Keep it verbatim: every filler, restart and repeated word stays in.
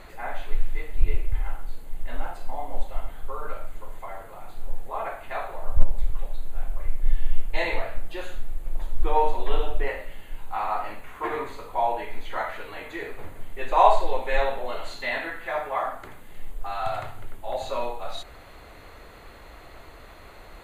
It's actually fifty-eight pounds, and that's almost unheard of for fiberglass boats. A lot of Kevlar boats are close to that weight. Anyway, just goes a little bit, uh, improves the quality of construction they do. It's also available in a standard Kevlar, uh, also a